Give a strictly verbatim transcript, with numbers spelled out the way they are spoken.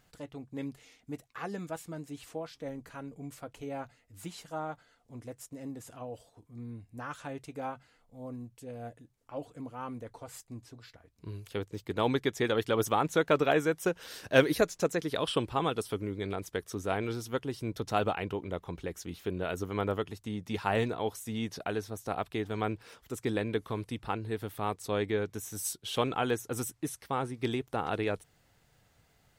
Stadtrettung nimmt, mit allem, was man sich vorstellen kann, um Verkehr sicherer und letzten Endes auch ähm, nachhaltiger und äh, auch im Rahmen der Kosten zu gestalten. Ich habe jetzt nicht genau mitgezählt, aber ich glaube, es waren circa drei Sätze. Ähm, ich hatte tatsächlich auch schon ein paar Mal das Vergnügen, in Landsberg zu sein. Und es ist wirklich ein total beeindruckender Komplex, wie ich finde. Also wenn man da wirklich die, die Hallen auch sieht, alles, was da abgeht, wenn man auf das Gelände kommt, die Pannenhilfefahrzeuge, das ist schon alles, also es ist quasi gelebter A D A C.